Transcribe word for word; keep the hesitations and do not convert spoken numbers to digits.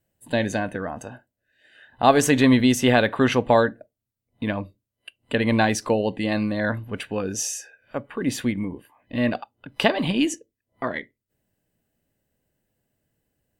Tonight is Anthony Raanta. Obviously, Jimmy Vesey had a crucial part, you know, getting a nice goal at the end there, which was a pretty sweet move. And Kevin Hayes, all right.